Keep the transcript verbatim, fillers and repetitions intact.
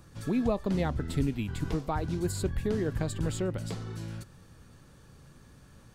we welcome the opportunity to provide you with superior customer service.